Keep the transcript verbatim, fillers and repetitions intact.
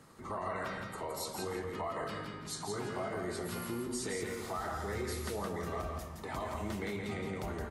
Product called Squid Butter. Squid Butter is a food-safe, plant-based formula to help you maintain